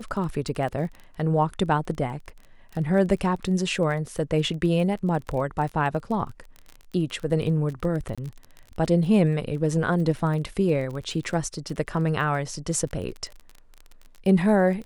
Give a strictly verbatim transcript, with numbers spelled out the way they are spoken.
of coffee together and walked about the deck, and heard the captain's assurance that they should be in at Mudport by five o'clock, each with an inward burthen, but in him it was an undefined fear which he trusted to the coming hours to dissipate. In her